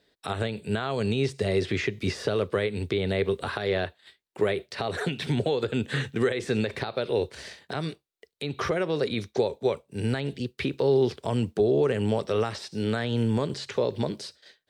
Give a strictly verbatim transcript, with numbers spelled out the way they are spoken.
I think now in these days, we should be celebrating being able to hire great talent more than raising the capital. Um, incredible that you've got, what, ninety people on board in what, the last nine months, twelve months?